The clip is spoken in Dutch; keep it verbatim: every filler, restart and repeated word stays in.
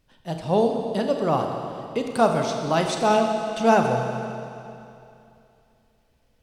At home and abroad, it covers lifestyle, travel,